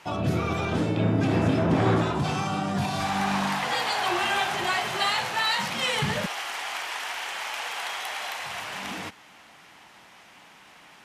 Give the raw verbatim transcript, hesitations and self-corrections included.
And then the winner of tonight's Laugh Bash is...